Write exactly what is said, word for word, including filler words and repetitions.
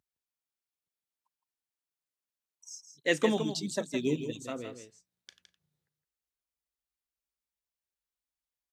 Es como mucha incertidumbre, ¿sabes?